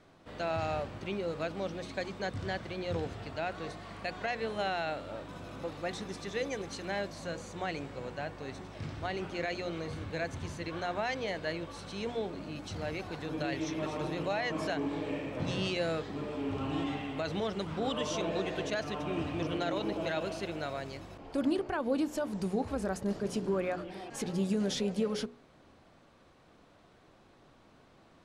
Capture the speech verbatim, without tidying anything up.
Это трени... возможность ходить на, на тренировки, да, то есть, как правило, большие достижения начинаются с маленького, да, то есть маленькие районные городские соревнования дают стимул, и человек идет дальше, то есть развивается, и, возможно, в будущем будет участвовать в международных мировых соревнованиях. Турнир проводится в двух возрастных категориях. Среди юношей и девушек